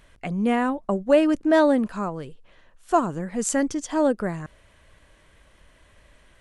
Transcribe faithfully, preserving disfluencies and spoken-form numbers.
And now away with melancholy! Father has sent a telegram.